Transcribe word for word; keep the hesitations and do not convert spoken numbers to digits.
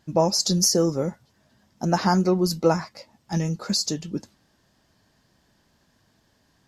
embossed in silver, and the handle was black and encrusted with